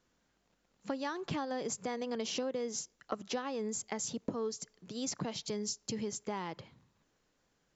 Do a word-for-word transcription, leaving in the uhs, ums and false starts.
For young Keller is standing on the shoulders of giants as he posed these questions to his dad.